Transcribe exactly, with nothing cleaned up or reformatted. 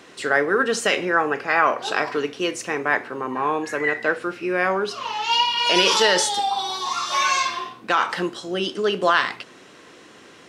Yesterday, we were just sitting here on the couch after the kids came back from my mom's. They went up there for a few hours, and it just got completely black.